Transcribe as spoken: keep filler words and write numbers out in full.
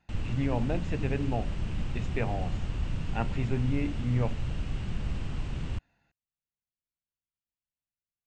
J'ignore même cet événement, Espérance. Un prisonnier ignore